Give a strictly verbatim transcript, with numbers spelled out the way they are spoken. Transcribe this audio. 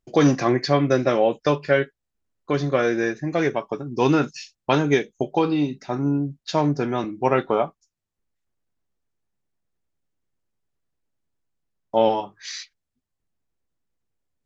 복권이 당첨된다면 어떻게 할 것인가에 대해 생각해 봤거든. 너는 만약에 복권이 당첨되면 뭘 할 거야? 어,